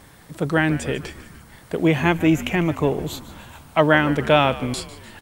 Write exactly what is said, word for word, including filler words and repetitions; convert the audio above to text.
for granted that we have these chemicals around the gardens.